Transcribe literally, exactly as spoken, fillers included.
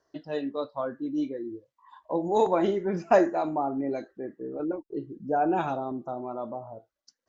था, इनको अथॉरिटी दी गई है, और वो वहीं पे भाई साहब मारने लगते थे। मतलब जाना हराम था हमारा बाहर।